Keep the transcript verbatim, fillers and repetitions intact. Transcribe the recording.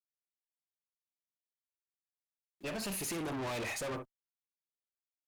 يا باشا الفيسيه ده موبايل حسابك.